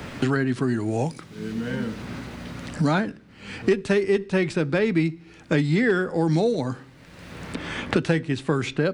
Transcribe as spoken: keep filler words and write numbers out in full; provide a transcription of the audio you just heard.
is ready for you to walk. Amen. Right? It, ta it takes a baby a year or more to take his first step.